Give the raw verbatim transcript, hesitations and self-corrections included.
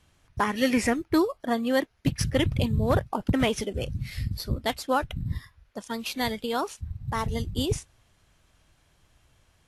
parallelism to run your Pix script in more optimized way. So that's what the functionality of parallel is.